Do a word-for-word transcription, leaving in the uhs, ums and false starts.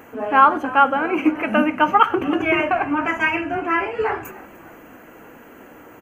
तो छका दो कटा से कपड़ा मुझे मोटरसाइकिल तो उठा नहीं ला